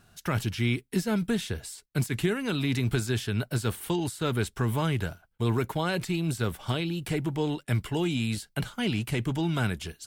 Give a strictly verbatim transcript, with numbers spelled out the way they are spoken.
strategy is ambitious, and securing a leading position as a full-service provider will require teams of highly capable employees and highly capable managers.